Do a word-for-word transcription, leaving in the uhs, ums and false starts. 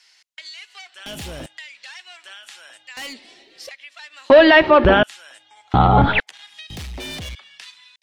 I live for Dazzle. I'll die for Dazzle. I'll sacrifice my whole life for Dazzle. Uh.